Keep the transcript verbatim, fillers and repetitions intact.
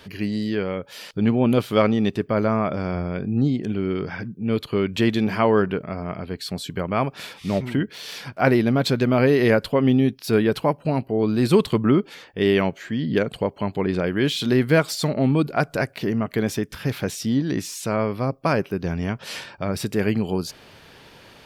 gris. Euh, le numéro neuf, Varney, n'était pas là, euh, ni le, notre Jaden Howard euh, avec son super barbe non plus. Allez, le match a démarré et à trois minutes, il y a trois points pour les autres bleus et puis il y a trois points pour les Irish. Les Verts sont en mode attaque et marquent un essai très facile et ça va pas être la dernière. Euh, c'était Ringrose.